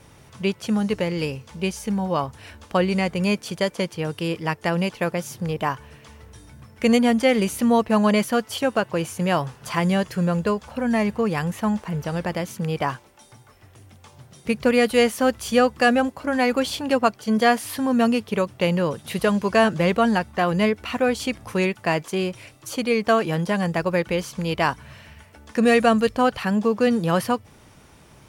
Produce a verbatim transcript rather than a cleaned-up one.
리치몬드밸리, 리스모어, 벌리나 등의 지자체 지역이 락다운에 들어갔습니다. 그는 현재 리스모어 병원에서 치료받고 있으며 자녀 두 명도 코로나십구 양성 판정을 받았습니다. 빅토리아주에서 지역 감염 코로나십구 신규 확진자 이십 명이 기록된 후 주정부가 멜번 락다운을 팔월 십구일까지 칠 일 더 연장한다고 발표했습니다. 금요일 밤부터 당국은 여섯